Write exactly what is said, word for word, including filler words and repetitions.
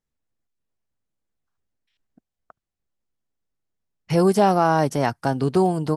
배우자가 이제 약간 노동운동